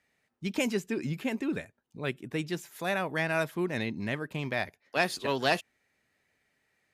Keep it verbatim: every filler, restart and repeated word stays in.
You can't just do you can't do that. Like they just flat out ran out of food and it never came back. Last oh last